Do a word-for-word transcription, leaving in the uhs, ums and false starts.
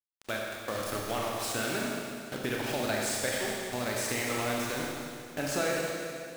for a sort of one-off sermon, a bit of a holiday special, holiday standalone sermon. And so